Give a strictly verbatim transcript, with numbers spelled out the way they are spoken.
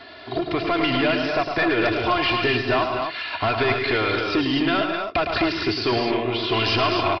Groupe familial s'appelle La Frange d'Elsa avec euh, Céline, Patrice son, son gendre.